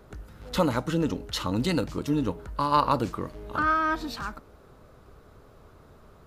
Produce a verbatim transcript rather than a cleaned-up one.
唱的还不是那种常见的歌，就是那种啊啊啊的歌。啊是啥歌？